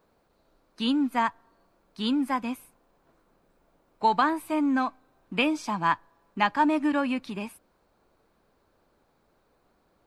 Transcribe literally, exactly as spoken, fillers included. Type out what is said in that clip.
銀座、銀座です。ごばん線の電車は中目黒行きです。